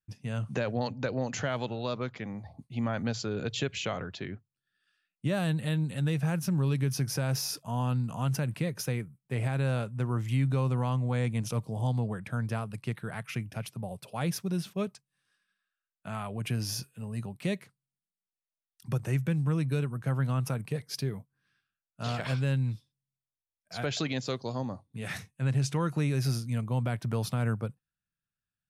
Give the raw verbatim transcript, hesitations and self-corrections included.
Yeah. That won't that won't travel to Lubbock, and he might miss a, a chip shot or two. Yeah, and and and they've had some really good success on onside kicks. They they had a the review go the wrong way against Oklahoma, where it turns out the kicker actually touched the ball twice with his foot, uh, which is an illegal kick. But they've been really good at recovering onside kicks too. Uh, yeah. And then, especially uh, against Oklahoma. Yeah, and then historically, this is you know going back to Bill Snyder, but